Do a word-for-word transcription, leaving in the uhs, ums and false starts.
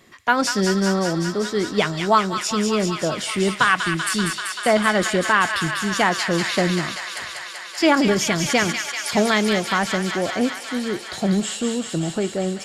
当时呢，我们都是仰望青燕的学霸笔记，在他的学霸笔记下求生啊。这样的想象从来没有发生过，哎，就是童书怎么会跟